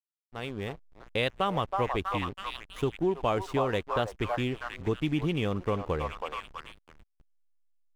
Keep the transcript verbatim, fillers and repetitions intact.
স্নায়ুৱে এটা মাত্ৰ পেশী, চকুৰ পাৰ্শ্বীয় ৰেক্টাছ পেশীৰ গতিবিধি নিয়ন্ত্ৰণ কৰে।